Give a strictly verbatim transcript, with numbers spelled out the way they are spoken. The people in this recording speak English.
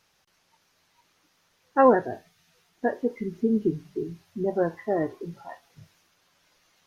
However, such a contingency never occurred in practice.